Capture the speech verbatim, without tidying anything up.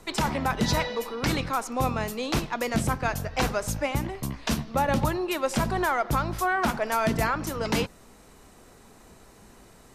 Be talking about the checkbook really costs more money. I've been a sucker to ever spend, but I wouldn't give a sucker nor a punk for a rocker nor a dime till the mate.